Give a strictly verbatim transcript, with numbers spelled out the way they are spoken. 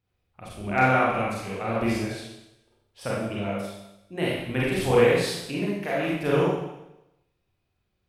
ας πούμε, άλλα, άλλα business στα Google Ads. Ναι, μερικές φορές είναι καλύτερο